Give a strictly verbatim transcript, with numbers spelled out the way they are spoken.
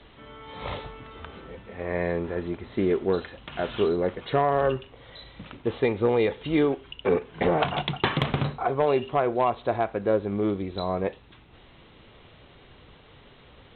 And as you can see, it works absolutely like a charm. This thing's only a few. I've only probably watched a half a dozen movies on it.